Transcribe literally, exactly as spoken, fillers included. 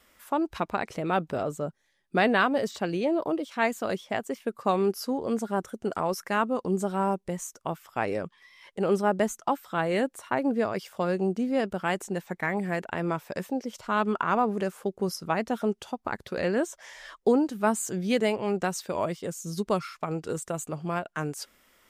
von Papa erklär mal Börse. Mein Name ist Charlene und ich heiße euch herzlich willkommen zu unserer dritten Ausgabe unserer Best-of-Reihe. In unserer Best-of-Reihe zeigen wir euch Folgen, die wir bereits in der Vergangenheit einmal veröffentlicht haben, aber wo der Fokus weiterhin top aktuell ist und was wir denken, dass für euch es super spannend ist, das nochmal anzusehen.